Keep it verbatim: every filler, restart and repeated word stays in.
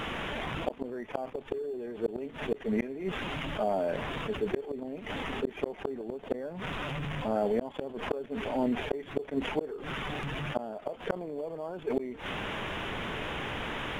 Up at the very top up there, there's a link to the communities. Uh, it's a bit dot L Y link. Please feel free to look there. Uh, we also have a presence on Facebook and Twitter. Uh, upcoming webinars that we